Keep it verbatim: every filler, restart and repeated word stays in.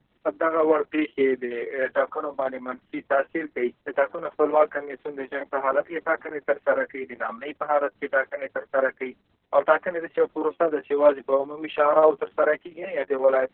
pagkakawarti de takono bani man si tasir pe takono solwa kami sunde jang pahalat ye takane tarsara kai dinam nei pahalat ki takane tarsara kai और ताकने से पूर्वता से शिवाजी को में इशारा उतर सरा की गए या ते वाला